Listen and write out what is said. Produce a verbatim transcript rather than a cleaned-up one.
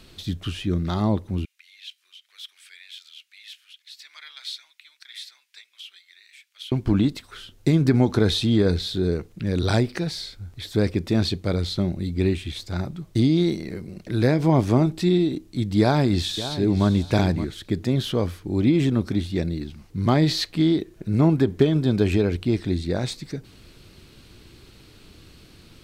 institucional com os bispos, com as conferências dos bispos. Isso tem uma relação que um cristão tem com sua igreja. São políticos em democracias eh, laicas, isto é, que tem a separação igreja e Estado, e levam avante ideais, ideais humanitários, que têm sua origem no cristianismo, mas que não dependem da hierarquia eclesiástica,